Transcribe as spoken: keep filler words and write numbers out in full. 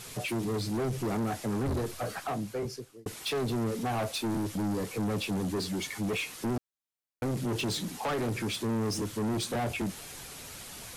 There's lengthy, I'm not going to read it, but I'm basically changing it now to the uh, Convention and Visitors Commission. Which is quite interesting is that the new statute